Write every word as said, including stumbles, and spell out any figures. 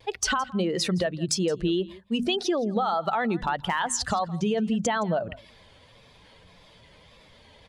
Top news from W T O P. We think you'll love our new podcast called the D M V Download.